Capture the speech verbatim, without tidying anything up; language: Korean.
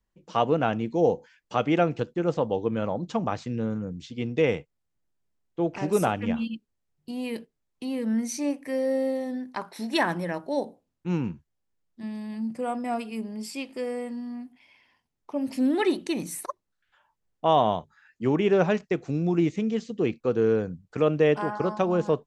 밥은 아니고 밥이랑 곁들여서 먹으면 엄청 맛있는 음식인데 또 국은 알았어. 그럼 아니야. 이, 이, 이 음식은, 아, 국이 아니라고? 음, 음, 그러면 이 음식은, 그럼 국물이 있긴 있어? 어, 요리를 할 때 국물이 생길 수도 있거든. 그런데 또 그렇다고 아, 해서